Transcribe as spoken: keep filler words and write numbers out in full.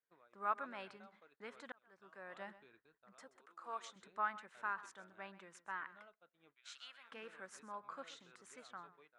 The robber maiden lifted up little Gerda and took the precaution to bind her fast on the reindeer's back. She even gave her a small cushion to sit on.